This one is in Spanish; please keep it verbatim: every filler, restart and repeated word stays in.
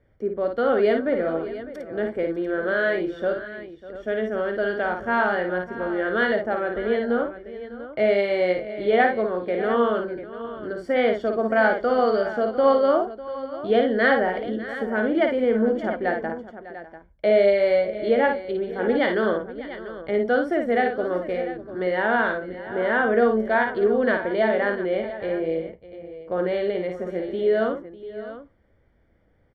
Tipo, todo bien, pero no es que mi mamá y yo, yo en ese momento no trabajaba, además, tipo, mi mamá lo estaba manteniendo, eh, y era como que no, no sé, yo compraba todo, yo todo, y él nada, y su familia tiene mucha plata, eh, y era, y mi familia no, entonces era como que me daba, me daba bronca, y hubo una pelea grande, eh, con él en ese sentido.